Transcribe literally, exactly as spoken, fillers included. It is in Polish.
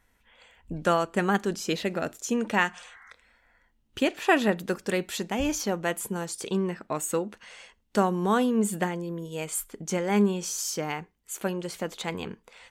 Do tematu dzisiejszego odcinka. Pierwsza rzecz, do której przydaje się obecność innych osób, to moim zdaniem jest dzielenie się swoim doświadczeniem.